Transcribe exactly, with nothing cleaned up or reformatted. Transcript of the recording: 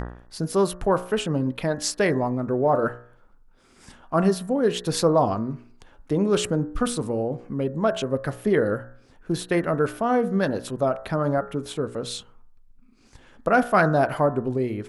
since those poor fishermen can't stay long underwater. On his voyage to Ceylon, the Englishman Percival made much of a Kaffir who stayed under five minutes without coming up to the surface. But I find that hard to believe.